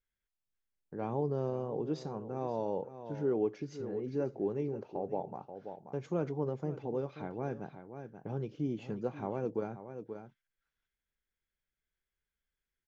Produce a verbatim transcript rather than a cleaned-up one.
然后呢，我就想到，就是我之前一直在国内用淘宝嘛，但出来之后呢，发现淘宝有海外版，然后你可以选择海外的国家，